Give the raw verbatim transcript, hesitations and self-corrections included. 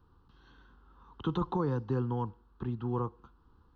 кто такой адель норм придурок